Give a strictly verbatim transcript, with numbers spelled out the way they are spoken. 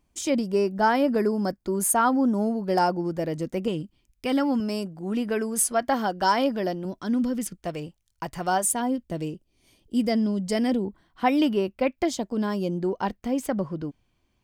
ಮನುಷ್ಯರಿಗೆ ಗಾಯಗಳು ಮತ್ತು ಸಾವು-ನೋವುಗಳಾಗುವುದರ ಜೊತೆಗೆ, ಕೆಲವೊಮ್ಮೆ ಗೂಳಿಗಳೂ ಸ್ವತಃ ಗಾಯಗಳನ್ನು ಅನುಭವಿಸುತ್ತವೆ ಅಥವಾ ಸಾಯುತ್ತವೆ; ಇದನ್ನು ಜನರು ಹಳ್ಳಿಗೆ ಕೆಟ್ಟ ಶಕುನ ಎಂದು ಅರ್ಥೈಸಬಹುದು.